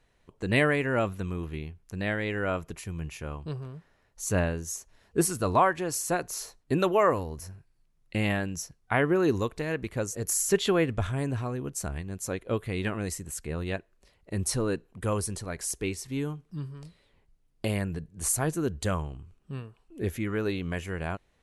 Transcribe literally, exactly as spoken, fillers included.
The narrator of the movie, the narrator of The Truman Show, mm-hmm. says, "This is the largest set in the world." And I really looked at it because it's situated behind the Hollywood sign. It's like, okay, you don't really see the scale yet until it goes into like space view. Mm-hmm. And the, the size of the dome, mm. if you really measure it out,